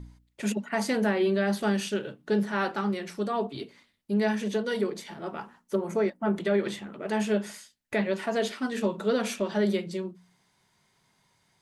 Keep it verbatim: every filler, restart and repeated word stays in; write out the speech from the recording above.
就是他现在应该算是跟他当年出道比，应该是真的有钱了吧？怎么说也算比较有钱了吧？但是感觉他在唱这首歌的时候，他的眼睛